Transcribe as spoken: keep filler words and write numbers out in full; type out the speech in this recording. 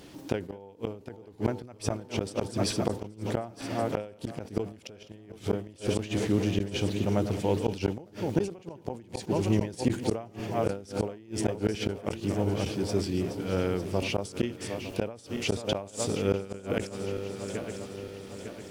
tego, tego dokumentu napisany przez arcybiskupa Kominka kilka tygodni wcześniej w miejscowości Fiuggi, dziewięćdziesiąt kilometrów od, od Rzymu. No i zobaczymy odpowiedź biskupów niemieckich, która z kolei znajduje się w archiwum archidiecezji warszawskiej teraz przez czas